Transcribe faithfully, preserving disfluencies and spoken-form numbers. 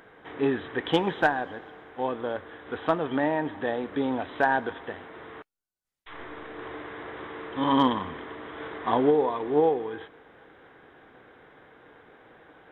is the King's Sabbath, or the, the Son of Man's Day being a Sabbath day. Mm. Awo, awo is